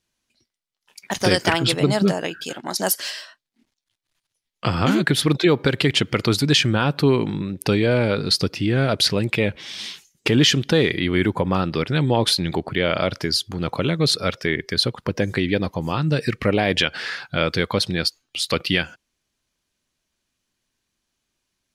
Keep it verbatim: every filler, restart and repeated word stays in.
ar tada Taip, ten gyveni ir darai tyrimus, nes Aha, mhm. kaip suprantu, jau per kiek čia, per tos dvidešimt metų toje stotyje apsilankė keli šimtai įvairių komandų, ar ne, mokslininkų, kurie ar tai būna kolegos, ar tai tiesiog patenka į vieną komandą ir praleidžia toje kosminėje stotyje.